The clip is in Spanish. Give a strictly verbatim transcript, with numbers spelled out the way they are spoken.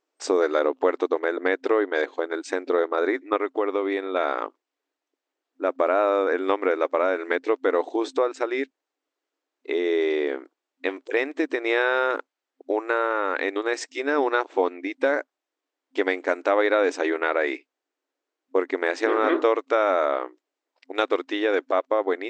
Del aeropuerto tomé el metro y me dejó en el centro de Madrid. No recuerdo bien la, la parada, el nombre de la parada del metro, pero justo al salir, eh, enfrente tenía una, en una esquina una fondita que me encantaba ir a desayunar ahí, porque me hacían uh-huh. una torta, una tortilla de papa buenísima.